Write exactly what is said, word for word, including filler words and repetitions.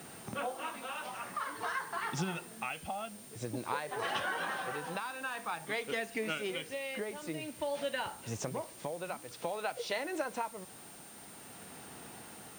Is it an iPod? Is it an iPod? It is not an iPod. Great guess, Goosey. Is it Great something scene. folded up? Is it something folded up? It's folded up. Shannon's on top of...